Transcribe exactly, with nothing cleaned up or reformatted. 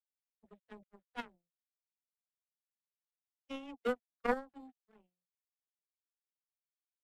See this golden flame.